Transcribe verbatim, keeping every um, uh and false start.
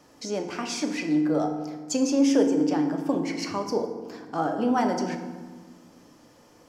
实践它是不是一个精心设计的这样一个奉旨操作。呃，另外呢就是